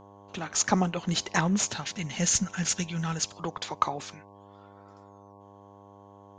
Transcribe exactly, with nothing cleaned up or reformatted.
Lachs kann man doch nicht ernsthaft in Hessen als regionales Produkt verkaufen.